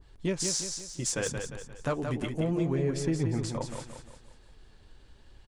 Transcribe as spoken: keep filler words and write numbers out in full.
Yes, he said, that will be the only way of saving himself.